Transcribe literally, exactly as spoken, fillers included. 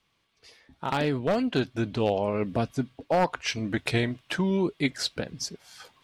I wanted the doll, but the auction became too expensive.